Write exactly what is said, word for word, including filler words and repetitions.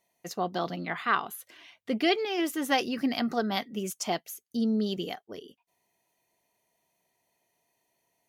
while building your house. The good news is that you can implement these tips immediately.